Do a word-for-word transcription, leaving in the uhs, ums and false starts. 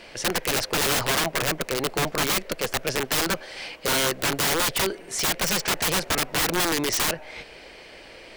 Presenta que la Escuela de Jorón, por ejemplo, que viene con un proyecto que está presentando, eh, donde han hecho ciertas estrategias para poder minimizar